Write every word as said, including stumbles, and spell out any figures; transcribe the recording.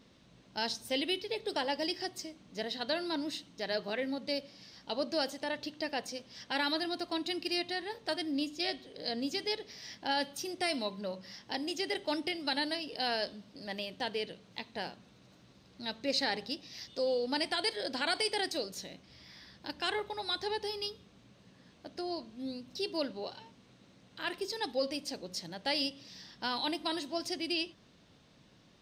আর সেলিব্রিটিরা একটু গালাগালি খাচ্ছে, যারা সাধারণ মানুষ, যারা ঘরের মধ্যে আবদ্ধ আছে তারা ঠিকঠাক আছে, আর আমাদের মতো কন্টেন্ট ক্রিয়েটাররা তাদের নিজের নিজেদের চিন্তায় মগ্ন, আর নিজেদের কন্টেন্ট বানানোই মানে তাদের একটা পেশা আর কি। তো মানে তাদের ধারাতেই তারা চলছে, কারোর কোনো মাথা ব্যথাই নেই। তো কি বলবো, আর কিছু না বলতে ইচ্ছা করছে না। তাই অনেক মানুষ বলছে দিদি